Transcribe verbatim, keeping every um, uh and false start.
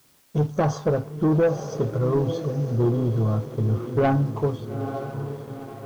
Estas fracturas se producen debido a que los flancos